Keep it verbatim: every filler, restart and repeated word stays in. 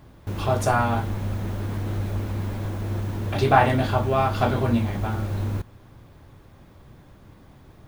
พอจะอธิบายได้ไหมครับว่าเขาเป็นคนยังไงบ้าง